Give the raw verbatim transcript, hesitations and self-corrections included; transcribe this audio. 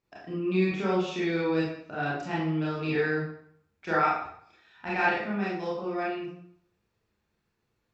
a neutral shoe with a ten millimeter drop. I got it from my local running